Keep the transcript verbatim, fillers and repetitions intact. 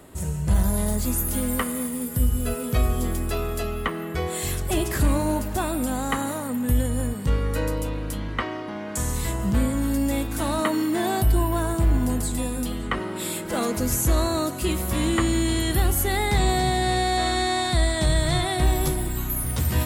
Ton sang qui fut